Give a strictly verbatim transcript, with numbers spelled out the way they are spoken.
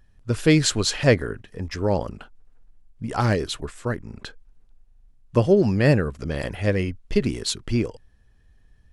The face was haggard and drawn. The eyes were frightened. The whole manner of the man had a piteous appeal.